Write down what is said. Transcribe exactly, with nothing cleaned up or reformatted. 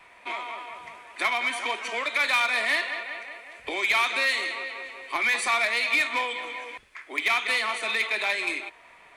जब हम इसको छोड़कर जा रहे हैं तो यादें हमेशा रहेगी, लोग वो यादें यहां से लेकर जाएंगे।